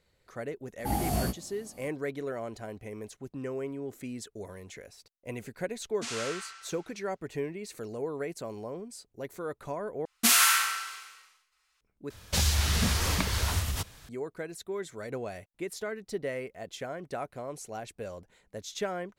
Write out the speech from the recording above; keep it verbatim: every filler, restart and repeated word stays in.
credit with everyday purchases and regular on-time payments with no annual fees or interest. And if your credit score grows, so could your opportunities for lower rates on loans, like for a car or with your credit scores right away. Get started today at chime dot com slash build. That's Chime,